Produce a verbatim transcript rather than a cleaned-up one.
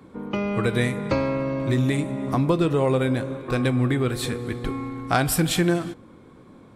ഉടനെ ലില്ലി അമ്പത് ഡോളറിന് തൻ്റെ മുടി പറിച്ച് വിറ്റു. ആൻസൻഷിന്